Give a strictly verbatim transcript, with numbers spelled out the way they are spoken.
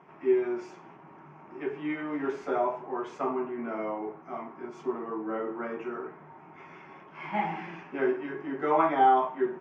is if you yourself or someone you know um, is sort of a road rager. You know, you're, you're going out, you're